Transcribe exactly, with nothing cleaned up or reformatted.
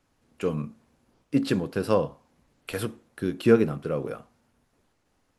좀 잊지 못해서 계속 그 기억에 남더라고요.